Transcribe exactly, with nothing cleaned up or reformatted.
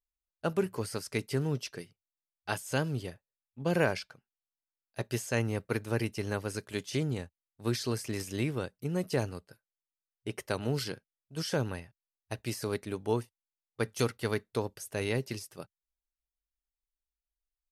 абрикосовской тянучкой, а сам я – барашком. Описание предварительного заключения вышло слезливо и натянуто. И к тому же, душа моя, описывать любовь, подчеркивать то обстоятельство,